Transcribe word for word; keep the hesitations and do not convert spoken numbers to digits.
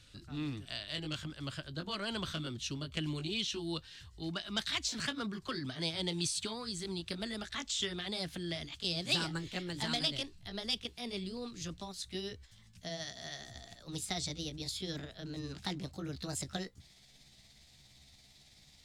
انا ما خم... دابور انا ما خممتش وما كلمونيش و... وما قعدتش نخمم بالكل. معناها انا ميسيون يلزمني نكملها، ما قعدتش معناها في الحكايه هذه. ما نكمل اما لكن اما لكن انا اليوم جو بونس كو وميساج هذيا بيان سور من قلبي نقولوا للتوانسه الكل،